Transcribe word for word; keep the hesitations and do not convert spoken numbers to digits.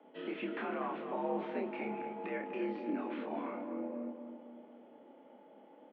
If you cut off all thinking, there is no form.